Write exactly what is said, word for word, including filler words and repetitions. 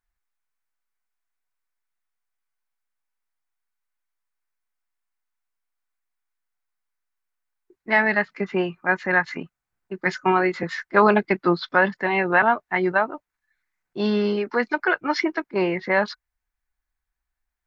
Ya verás que sí, va a ser así. Y pues como dices, qué bueno que tus padres te han ayudado, ayudado. Y pues no creo, no siento que seas